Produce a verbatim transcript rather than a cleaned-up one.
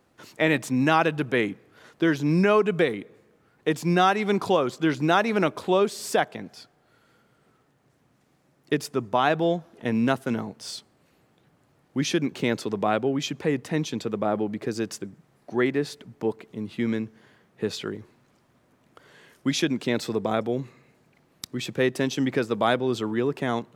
And it's not a debate. There's no debate. It's not even close. There's not even a close second. It's the Bible and nothing else. We shouldn't cancel the Bible. We should pay attention to the Bible because it's the greatest book in human history. We shouldn't cancel the Bible. We should pay attention because the Bible is a real account